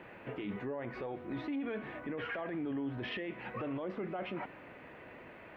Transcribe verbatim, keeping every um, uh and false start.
a drawing. So you see even, you know, starting to lose the shape, the noise reduction.